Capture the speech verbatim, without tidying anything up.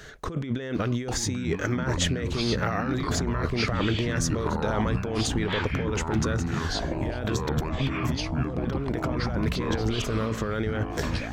could be blamed on U F C matchmaking or on the U F C marketing department. He asked about uh, Mike Bones' tweet about the Polish princess. Yeah, there's, there's probably a view, but I don't think they call it that in the cage. I was listening out for it anyway.